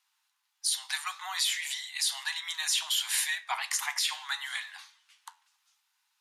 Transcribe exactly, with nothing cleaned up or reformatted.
Son développement est suivi et son élimination se fait par extraction manuelle.